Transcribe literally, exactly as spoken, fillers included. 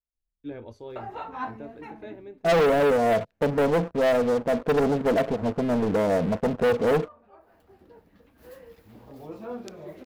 اللي هيبقى صايم. انت انت فاهم انت. ايوه ايوه. طب بص بقى، طب كده بالنسبه للاكل احنا كنا المكان كويس قوي.